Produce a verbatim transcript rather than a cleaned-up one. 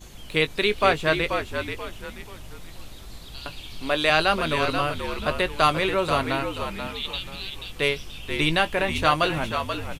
ਖੇਤਰੀ ਭਾਸ਼ਾ ਦੇ ਮਲਿਆਲਾ ਮਨੋਰਮਾ ਅਤੇ ਤਾਮਿਲ ਰੋਜ਼ਾਨਾ ਤੇ ਦੀਨਾਕਰਨ ਸ਼ਾਮਲ ਹਨ।